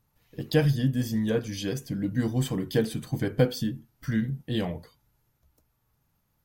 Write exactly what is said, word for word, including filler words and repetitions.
Et Carrier désigna du geste le bureau sur lequel se trouvaient papier, plume et encre.